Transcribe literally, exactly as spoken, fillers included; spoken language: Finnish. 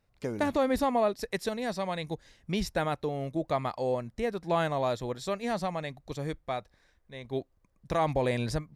Kyllä. Tämä toimii samalla, että se on ihan sama, niin kuin, mistä mä tuun, kuka mä oon, tietyt lainalaisuudet. Se on ihan sama, niin kuin, kun sä hyppäät niin kuin trampoliinille, sä